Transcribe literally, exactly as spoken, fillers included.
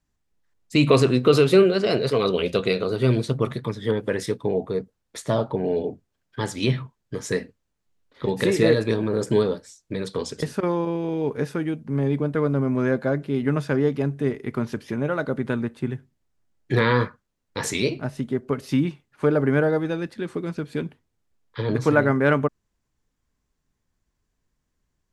Sí, Concep- Concepción es, es lo más bonito que Concepción. No sé por qué Concepción me pareció como que estaba como más viejo. No sé, como que la Sí, ciudad de las eh, viejas más nuevas, menos Concepción. eso, eso yo me di cuenta cuando me mudé acá, que yo no sabía que antes eh, Concepción era la capital de Chile. Ah, ¿ah, sí? Así que por sí, fue la primera capital de Chile, fue Concepción. Ah, no Después la sabía. cambiaron por